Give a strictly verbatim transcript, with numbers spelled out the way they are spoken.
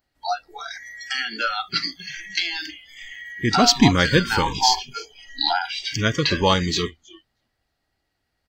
by the way. And, uh, and it must uh, be my headphones. And I thought the volume was okay.